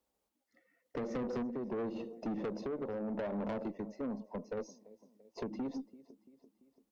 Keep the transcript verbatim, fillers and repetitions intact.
Deshalb sind wir durch die Verzögerung beim Ratifizierungsprozess zutiefst